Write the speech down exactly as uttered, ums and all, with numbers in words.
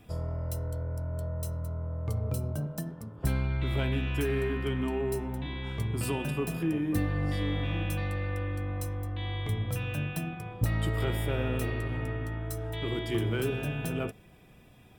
Vanité de nos entreprises, tu préfères retirer la